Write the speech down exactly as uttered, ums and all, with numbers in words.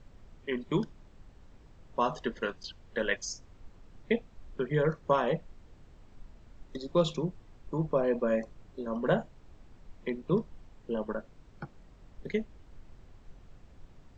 into path difference del x. Okay, so here phi is equals to two pi by lambda into lambda. Okay,